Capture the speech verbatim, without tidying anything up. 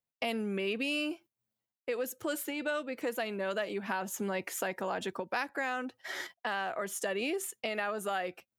And maybe it was placebo because I know that you have some like psychological background uh, or studies. And I was like,